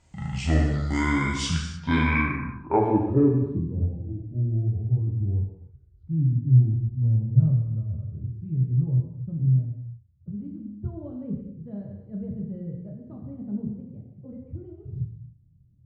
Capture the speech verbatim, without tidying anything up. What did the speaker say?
som eh, sitter, alltså hönsen och, och, och har då skrivit ihop någon jävla segellåt som är, alltså det är så dåligt, jag vet inte, det saknar nästan motstycke. Ordet cringe